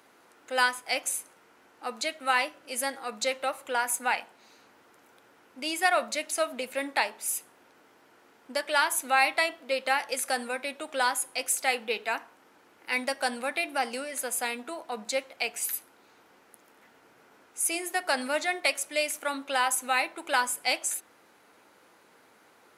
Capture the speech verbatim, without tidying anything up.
class X. Object Y is an object of class Y. These are objects of different types. The class Y type data is converted to class X type data, and the converted value is assigned to object X. Since the conversion takes place from class Y to class X,